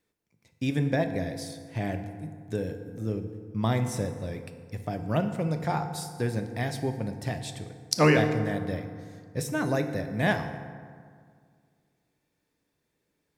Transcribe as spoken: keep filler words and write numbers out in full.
Even bad guys had the the mindset like, if I run from the cops, there's an ass whooping attached to it. Oh yeah. Back in that day, it's not like that now.